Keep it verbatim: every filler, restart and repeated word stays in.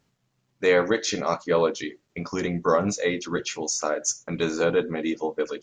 They are rich in archaeology, including Bronze Age ritual sites and deserted medieval villages.